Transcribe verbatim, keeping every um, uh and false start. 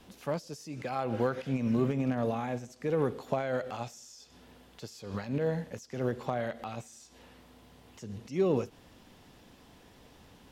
for us to see God working and moving in our lives, it's going to require us to surrender. It's going to require us to deal with